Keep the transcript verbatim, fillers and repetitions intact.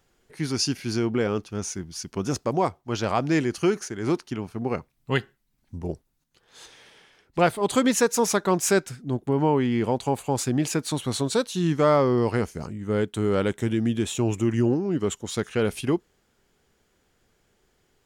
Accuse aussi Fusée au blé, hein, tu vois, c'est, c'est pour dire, c'est pas moi. Moi, j'ai ramené les trucs, c'est les autres qui l'ont fait mourir. Oui. Bon. Bref, entre mille sept cent cinquante-sept, donc moment où il rentre en France, et mille sept cent soixante-sept, il va euh, rien faire. Il va être euh, à l'Académie des sciences de Lyon, il va se consacrer à la philo.